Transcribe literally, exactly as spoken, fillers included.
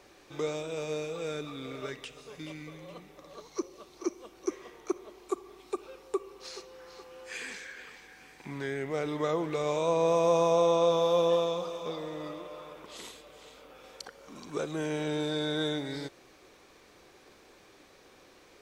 الوكيل. نعم المولى ونعم